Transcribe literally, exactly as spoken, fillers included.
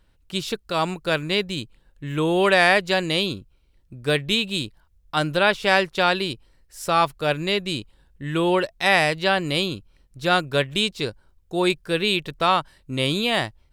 किश कम्म करने दी लोड़ ऐ जां नेईं, गड्डी गी अंदरा शैल चाल्ली साफ करने दी लोड़ ऐ जां नेईं, जां गड्डी च कोई घरीट तां नेईं ऐ।